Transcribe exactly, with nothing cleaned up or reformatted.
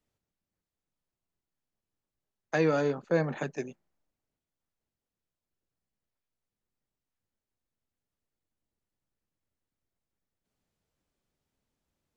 ايوه ايوه فاهم الحته دي.